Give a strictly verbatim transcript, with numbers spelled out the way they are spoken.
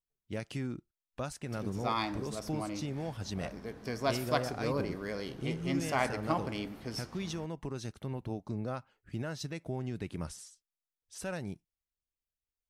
野球、バスケなどのプロスポーツチームをはじめ、映画やアイドル、インフルエンサーなどひゃく以上のプロジェクトのトークンがフィナンシェで購入できます。さらに